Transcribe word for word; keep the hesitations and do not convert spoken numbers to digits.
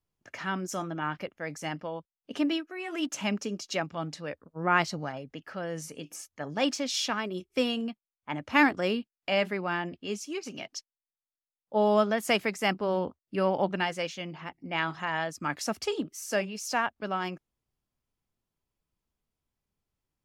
comes on the market, for example, it can be really tempting to jump onto it right away because it's the latest shiny thing and apparently everyone is using it. Or let's say, for example, your organization ha- now has Microsoft Teams. So you start relying